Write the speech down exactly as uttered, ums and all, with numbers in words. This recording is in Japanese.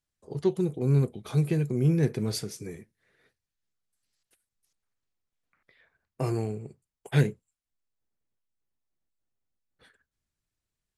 男の子、女の子関係なくみんなやってましたですね。あの、はい。